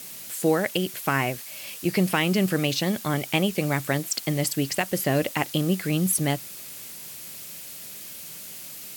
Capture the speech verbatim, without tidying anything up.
four eight five. You can find information on anything referenced in this week's episode at amy green smith